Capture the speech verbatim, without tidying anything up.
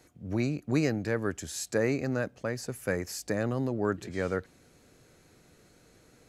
we, we endeavor to stay in that place of faith, stand on the Word yes. together.